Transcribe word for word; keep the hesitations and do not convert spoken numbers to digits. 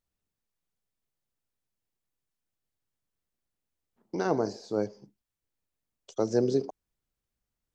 Não, mas isso é. Fazemos em